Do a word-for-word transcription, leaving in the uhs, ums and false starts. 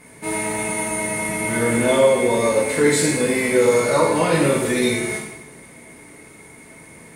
We are now uh, tracing the uh, outline of the